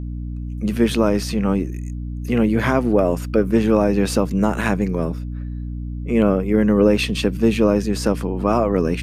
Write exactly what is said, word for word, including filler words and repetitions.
you visualize, you know, you, you know, you have wealth, but visualize yourself not having wealth. You know, you're in a relationship, visualize yourself without a relationship.